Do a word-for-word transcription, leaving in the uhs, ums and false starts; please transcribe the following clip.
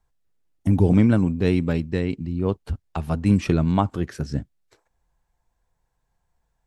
הם גורמים לנו day by day להיות עבדים של המטריקס הזה.